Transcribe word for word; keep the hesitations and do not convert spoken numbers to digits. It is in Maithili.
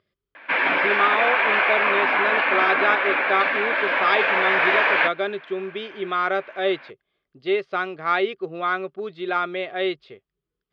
शिमाओ इंटरनेशनल प्लाजा एकटा ऊँच साठि मञ्जिलक गगनचुम्बी इमारत अछि जे शांघाइक हुआङपू जिलामे अछि।